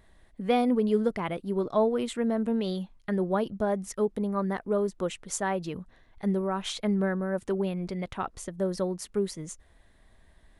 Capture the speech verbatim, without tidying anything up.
Then, when you look at it, you will always remember me, and the white buds opening on that rose bush beside you, and the rush and murmur of the wind in the tops of those old spruces.